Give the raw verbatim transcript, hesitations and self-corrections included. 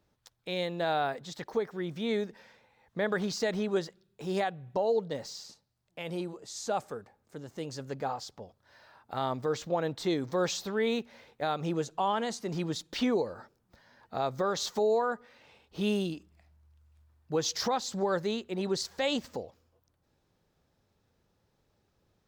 in uh, just a quick review, remember he said he was he had boldness and he suffered for the things of the gospel. Um, verse one and two. Verse three, um, he was honest and he was pure. Uh, verse four, he was trustworthy and he was faithful.